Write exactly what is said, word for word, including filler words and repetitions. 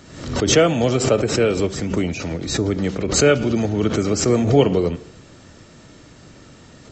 Хоча може статися зовсім по-іншому. І сьогодні про це будемо говорити з Василем Горбалем.